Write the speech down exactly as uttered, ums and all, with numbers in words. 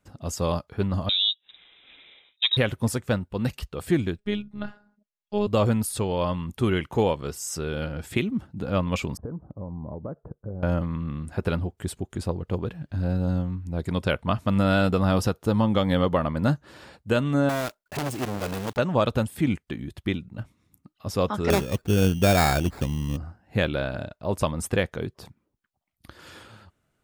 Altså, hun har helt konsekvent på å nekte å fylle ut bildene. Og da hun så um, Toril Koves uh, film, animasjonsfilm om Albert, um, heter den Hokus Pokus Albert Over. Uh, det har jeg ikke notert meg, men uh, den har jeg jo sett mange ganger med barna mine. Den, uh, hennes innvending mot den var at den fylte ut bildene. Altså at, okay. at uh, der er liksom hele, alt sammen streka ut.